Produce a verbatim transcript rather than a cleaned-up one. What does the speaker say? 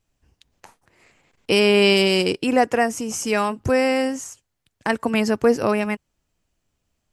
Eh, y la transición, pues, al comienzo, pues, obviamente.